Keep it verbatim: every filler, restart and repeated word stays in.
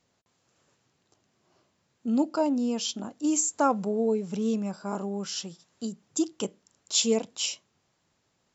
ну конечно и с тобой время хороший и ticket черч